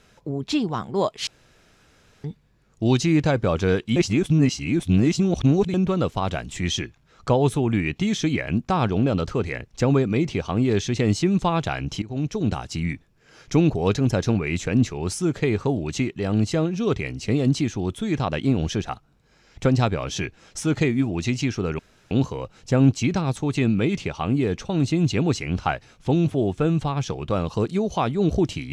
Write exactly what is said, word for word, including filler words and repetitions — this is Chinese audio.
五 G 网络。五 G 代表着一系列新尖端的发展趋势，高速率、低时延、大容量的特点将为媒体行业实现新发展提供重大机遇。中国正在成为全球 四 K 和 五 G 两项热点前沿技术最大的应用市场。专家表示 ，四 K 与 五 G 技术的融合将极大促进媒体行业创新节目形态、丰富分发手段和优化用户体验。